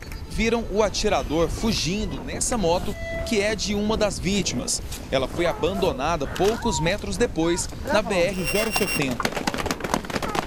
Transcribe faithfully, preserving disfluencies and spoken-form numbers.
viram o atirador fugindo nessa moto, que é de uma das vítimas. Ela foi abandonada poucos metros depois na B R zero setenta.